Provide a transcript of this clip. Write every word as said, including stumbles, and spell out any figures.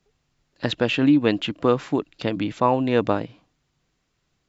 especially when cheaper food can be found nearby